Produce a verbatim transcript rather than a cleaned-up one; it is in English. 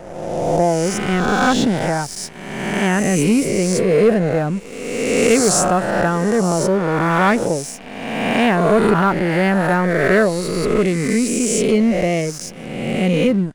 balls and shaft, and as he things given them, they were stuffed down their muzzle with rifles, and what could not be rammed down the barrels was put in greasy skin bags and hidden